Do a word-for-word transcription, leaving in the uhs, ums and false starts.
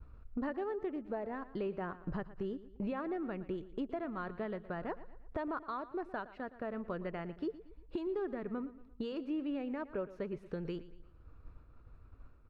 భగవంతుడి ద్వారా లేదా భక్తి, ధ్యానం వంటి ఇతర మార్గాల ద్వారా తమ ఆత్మ సాక్షాత్కారం పొందడానికి హిందూ ధర్మం ఏ జీవి అయినా ప్రోత్సహిస్తుంది.